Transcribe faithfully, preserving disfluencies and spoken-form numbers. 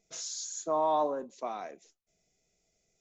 solid five.